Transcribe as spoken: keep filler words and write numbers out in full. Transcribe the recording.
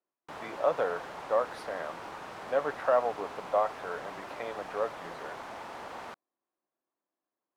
The other, Dark Sam, never traveled with the Doctor and became a drug user.